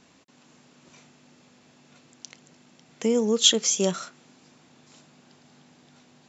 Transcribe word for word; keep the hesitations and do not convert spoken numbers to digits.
ты лучше всех